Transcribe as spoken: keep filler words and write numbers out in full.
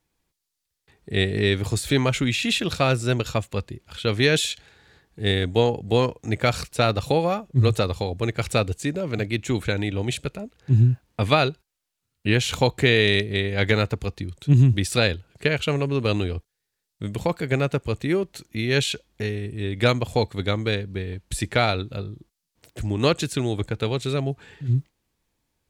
וחושפים משהו אישי שלך, אז זה מרחב פרטי. עכשיו יש, בוא, בוא ניקח צעד אחורה, לא צעד אחורה, בוא ניקח צעד הצידה, ונגיד שוב שאני לא משפטן, אבל יש חוק הגנת הפרטיות בישראל, אוקיי? עכשיו אני לא מדבר ניו יורק. ובחוק הגנת הפרטיות, יש גם בחוק וגם בפסיקה על, על תמונות שצולמו וכתבות שזה אמרו,